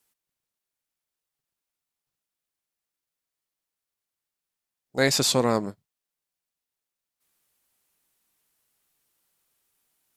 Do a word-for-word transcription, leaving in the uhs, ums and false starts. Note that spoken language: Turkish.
Neyse sor abi.